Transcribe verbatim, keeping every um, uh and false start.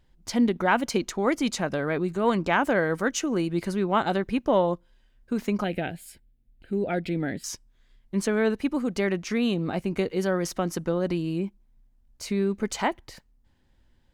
tend to gravitate towards each other, right? We go and gather virtually because we want other people who think like us, who are dreamers. And so for the people who dare to dream, I think it is our responsibility to protect